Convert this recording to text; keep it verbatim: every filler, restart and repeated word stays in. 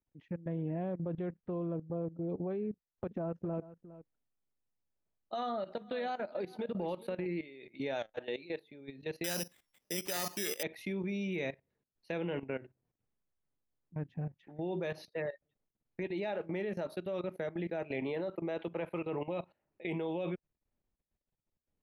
Tension नहीं है, budget तो लगभग वही पचास लाख। हाँ तब तो यार इसमें तो बहुत सारी ये आ जाएगी एसयूवी, जैसे यार एक आपकी एक्सयूवी है सेवन हंड्रेड, अच्छा अच्छा। वो बेस्ट है। फिर यार मेरे हिसाब से तो अगर फैमिली कार लेनी है ना, तो मैं तो प्रेफर करूंगा इनोवा भी।